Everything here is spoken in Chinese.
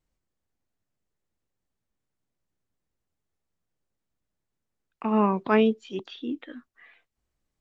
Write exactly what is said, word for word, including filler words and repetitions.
哦，关于集体的。